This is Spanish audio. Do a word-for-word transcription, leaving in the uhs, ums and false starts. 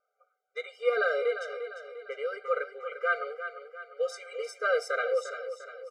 Dirigía a la derecha, periódico republicano, posibilista de Zaragoza.